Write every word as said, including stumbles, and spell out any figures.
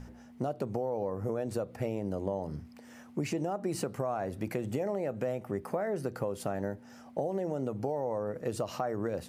not the borrower who ends up paying the loan. We should not be surprised because generally a bank requires the cosigner only when the borrower is a high risk.